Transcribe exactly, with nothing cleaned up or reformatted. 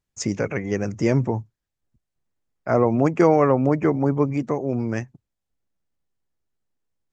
Si te requieren tiempo. A lo mucho, a lo mucho, muy poquito, un mes.